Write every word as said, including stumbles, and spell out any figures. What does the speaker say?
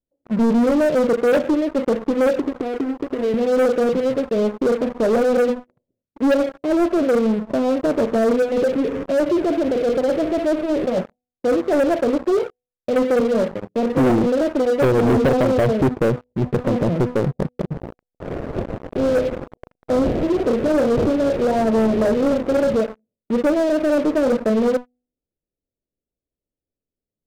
divina en que todo tiene que ser simétrico, todo tiene que tener orden, todo tiene que tener ciertos colores. Y es algo que me encanta totalmente. Es interesante que creo que esta cosa no. ¿Puedes ver la película? Eres curioso. Porque la primera pregunta es mister Fantástico. mister Fantástico. Y es una película buenísima, la de la vida de todo. Yo soy una gran fanática de los españoles.